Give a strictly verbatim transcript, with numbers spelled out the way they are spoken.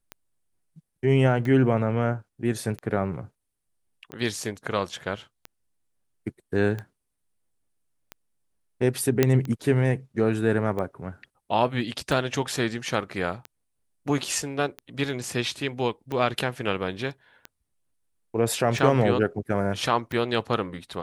Dünya gül bana mı? Vincent kral mı? Vincent kral çıkar. Çıktı. Hepsi benim iki mi? Gözlerime bakma. Abi iki tane çok sevdiğim şarkı ya. Bu ikisinden birini seçtiğim bu, bu erken final bence. Burası şampiyon mu Şampiyon olacak muhtemelen? şampiyon yaparım büyük ihtimal.